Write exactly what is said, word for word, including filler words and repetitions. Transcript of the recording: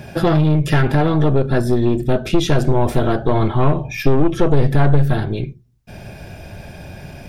خواهیم کمتر آن را بپذیرید و پیش از موافقت با آنها شروط را بهتر بفهمیم.